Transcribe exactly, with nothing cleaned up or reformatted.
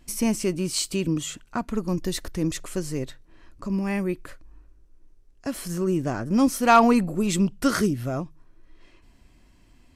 Na essência de existirmos, há perguntas que temos que fazer, como Eric. A fidelidade não será um egoísmo terrível?